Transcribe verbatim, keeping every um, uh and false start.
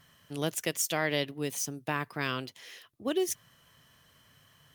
Let's get started with some background. What is